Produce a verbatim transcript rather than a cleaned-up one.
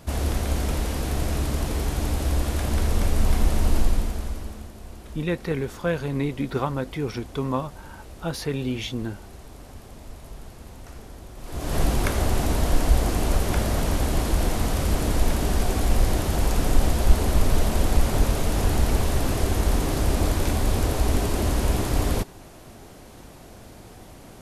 Il était le frère aîné du dramaturge Thomas Asselijn.